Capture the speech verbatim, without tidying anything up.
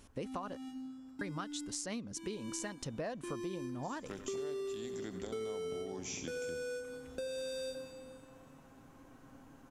They thought it pretty much the same as being sent to bed for being naughty. Скачать игры дальнобойщики.